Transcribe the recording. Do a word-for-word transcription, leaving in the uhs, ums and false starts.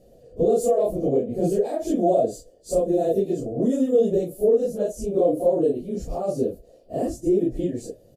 But let's start off with the win, because there actually was something that I think is really, really big for this Mets team going forward and a huge positive, and that's David Peterson.